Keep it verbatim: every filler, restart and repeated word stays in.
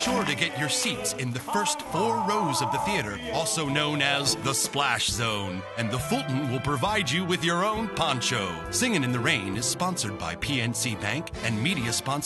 Sure to get your seats in the first four rows of the theater, also known as the Splash Zone. And the Fulton will provide you with your own poncho. Singin' in the Rain is sponsored by P N C Bank and media sponsor